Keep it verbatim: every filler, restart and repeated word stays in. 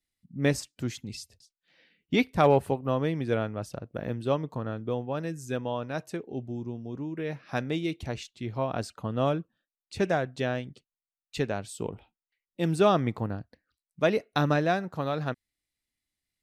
مصر توش نیست. یک توافقنامه میذارن وسط و امضا میکنن به عنوان ضمانت عبور و مرور همه کشتی ها از کانال، چه در جنگ چه در صلح. امضا هم میکنن ولی عملاً کانال هم